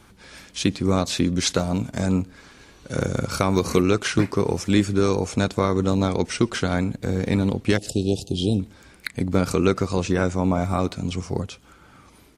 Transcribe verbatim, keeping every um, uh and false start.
situatie bestaan. En uh, gaan we geluk zoeken of liefde of net waar we dan naar op zoek zijn uh, in een objectgerichte zin. Ik ben gelukkig als jij van mij houdt enzovoort.